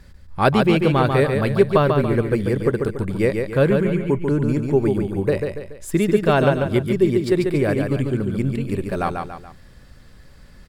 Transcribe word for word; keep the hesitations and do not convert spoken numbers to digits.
அதிவேகமாக மையப்பார்வை இழப்பை ஏற்படுத்தக்கூடிய கருவிழிப்பொட்டு நீர்க்கோவையும் கூட சிறிது காலம் எவ்வித எச்சரிக்கை அறிகுறிகளும் இன்றி இருக்கலாம்.